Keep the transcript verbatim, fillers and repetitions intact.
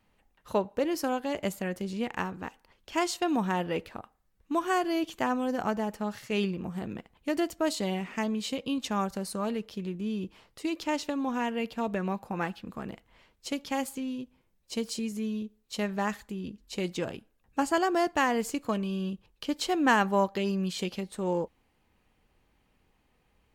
خب بریم سراغ استراتژی اول، کشف محرک ها. محرک در مورد عادت ها خیلی مهمه. یادت باشه همیشه این چهار تا سوال کلیدی توی کشف محرک ها به ما کمک میکنه. چه کسی، چه چیزی، چه وقتی، چه جایی. مثلا باید بررسی کنی که چه مواقعی میشه که تو